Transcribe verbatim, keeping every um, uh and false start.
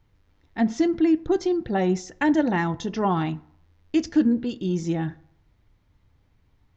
and simply put in place and allow to dry. It couldn't be easier.